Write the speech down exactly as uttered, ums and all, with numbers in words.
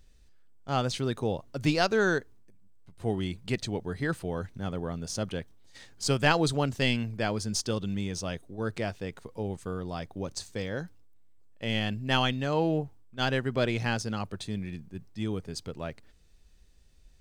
Oh, that's really cool. The other, before we get to what we're here for, now that we're on this subject, so that was one thing that was instilled in me is like work ethic over like what's fair. And now I know not everybody has an opportunity to deal with this, but like